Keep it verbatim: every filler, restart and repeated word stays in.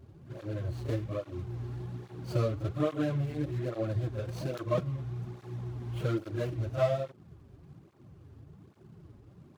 and then a save button. So to program you, you're going to want to hit that center button, shows the date and the time,